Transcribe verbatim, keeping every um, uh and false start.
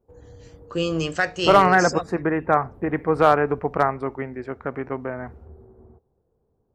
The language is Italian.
Quindi infatti Però non hai la so- possibilità di riposare dopo pranzo, quindi se ho capito bene.